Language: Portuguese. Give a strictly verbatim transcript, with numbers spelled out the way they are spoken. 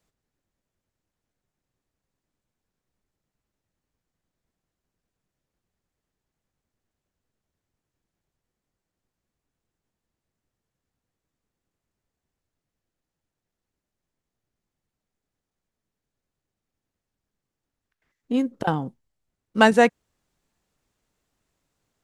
Então, mas é